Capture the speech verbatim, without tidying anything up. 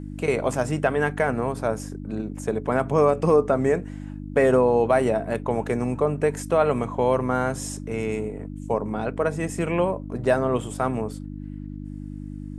que, o sea, sí, también acá, ¿no? O sea, se, se le pone apodo a todo también, pero vaya, eh, como que en un contexto a lo mejor más eh, formal, por así decirlo, ya no los usamos.